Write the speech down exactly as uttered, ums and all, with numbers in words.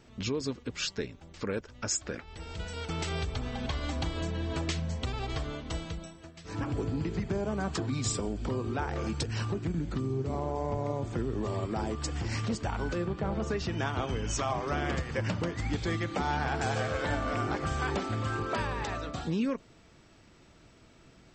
Джозеф Эпштейн, Фред Астер. Wouldn't it be better not to be so polite? Would you could offer a light? Just start a little conversation now, it's alright. When you take it by. Нью-Йорк